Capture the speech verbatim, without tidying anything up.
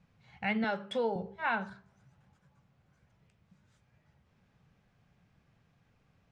عندنا تو